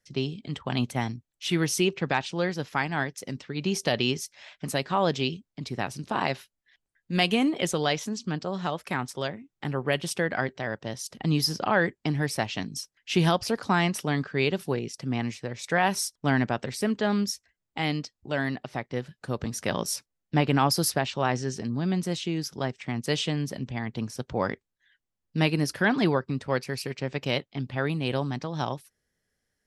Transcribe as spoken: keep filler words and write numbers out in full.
in twenty ten. She received her Bachelor's of Fine Arts in three D Studies and Psychology in two thousand five. Megan is a licensed mental health counselor and a registered art therapist and uses art in her sessions. She helps her clients learn creative ways to manage their stress, learn about their symptoms, and learn effective coping skills. Megan also specializes in women's issues, life transitions, and parenting support. Megan is currently working towards her certificate in perinatal mental health